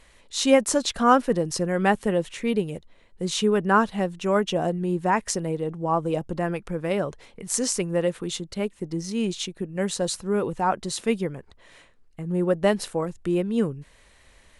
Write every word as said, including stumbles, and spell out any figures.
She had such confidence in her method of treating it that she would not have Georgia and me vaccinated while the epidemic prevailed, insisting that if we should take the disease she could nurse us through it without disfigurement, and we would thenceforth be immune.